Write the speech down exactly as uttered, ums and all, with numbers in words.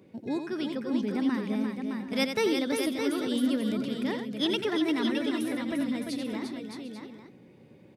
ஊக்குவிக்கவும் விதமாக இரத்த இலவச குழு இயங்கி வந்துட்டு இருக்கு. இன்னைக்கு வந்து நம்மளுடைய சிறப்பு நிகழ்ச்சியில